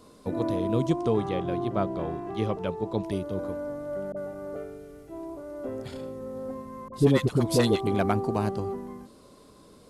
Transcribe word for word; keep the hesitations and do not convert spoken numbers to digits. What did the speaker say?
Cậu có thể nói giúp tôi vài lời với ba cậu về hợp đồng của công ty tôi không? Sau này tôi không xen vào chuyện làm ăn của ba tôi.